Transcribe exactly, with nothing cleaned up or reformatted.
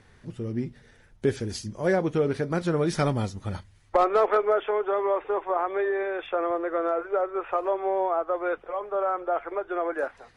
ابوترابی بفرستیم. آقای ابوترابی خدمت جناب عالی سلام عرض میکنم. بنده خدمت شما جناب راستوف و همه شنوندگان عزیز عرض سلام و ادب و احترام دارم. در خدمت جناب عالی هستم.